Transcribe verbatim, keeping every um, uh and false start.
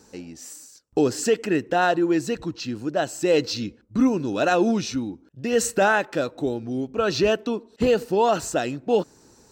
O secretário executivo da sede, Bruno Araújo, destaca como o projeto reforça a importância